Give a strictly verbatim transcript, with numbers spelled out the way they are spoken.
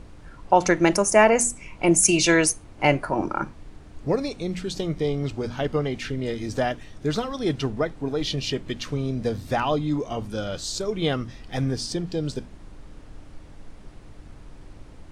altered mental status, and seizures and coma. One of the interesting things with hyponatremia is that there's not really a direct relationship between the value of the sodium and the symptoms that